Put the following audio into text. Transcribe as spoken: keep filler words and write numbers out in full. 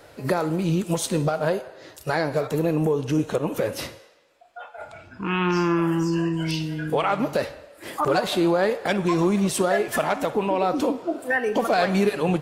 gaal miihi muslim baan ahay naagaan kala tagnayn ma wada joogi karno fahanti warcad ma tahay walaashay waaye anugay hooyadiis waaye farxadta ku noolaato qof amiireen